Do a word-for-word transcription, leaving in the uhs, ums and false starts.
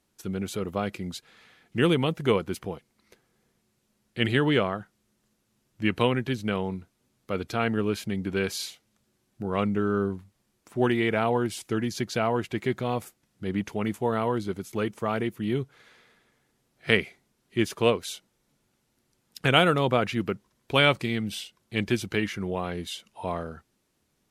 the Minnesota Vikings nearly a month ago at this point. And here we are. The opponent is known. By the time you're listening to this, we're under forty-eight hours, thirty-six hours to kick off, maybe twenty-four hours if it's late Friday for you. Hey, it's close. And I don't know about you, but playoff games, anticipation-wise, are